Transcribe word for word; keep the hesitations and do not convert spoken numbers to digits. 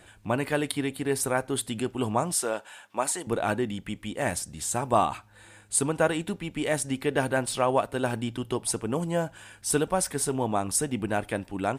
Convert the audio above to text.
manakala kira-kira seratus tiga puluh mangsa masih berada di P P S di Sabah. Sementara itu, P P S di Kedah dan Sarawak telah ditutup sepenuhnya selepas kesemua mangsa dibenarkan pulang